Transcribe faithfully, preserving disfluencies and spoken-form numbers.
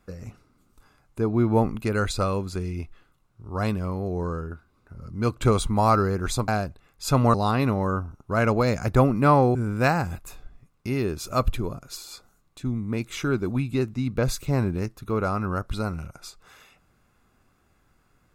day, that we won't get ourselves a Rhino or a Milquetoast Moderate or something like that somewhere line or right away. I don't know. That is up to us to make sure that we get the best candidate to go down and represent us.